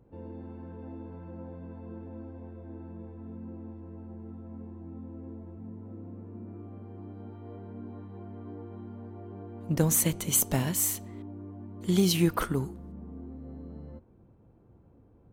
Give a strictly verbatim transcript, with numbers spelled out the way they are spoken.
Dans cet espace, les yeux clos,